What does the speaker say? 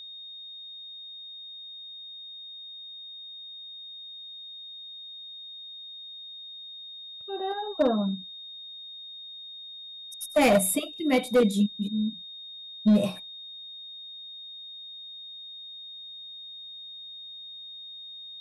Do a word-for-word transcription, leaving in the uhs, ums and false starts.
Caramba! É, sempre mete dedinho. É.